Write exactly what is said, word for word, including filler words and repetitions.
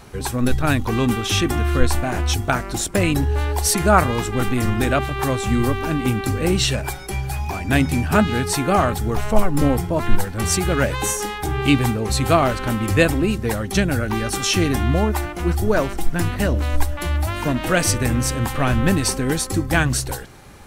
From the time Columbus shipped the first batch back to Spain, cigarros were being lit up across Europe and into Asia. By nineteen hundred, cigars were far more popular than cigarettes. Even though cigars can be deadly, they are generally associated more with wealth than health, from presidents and prime ministers to gangsters.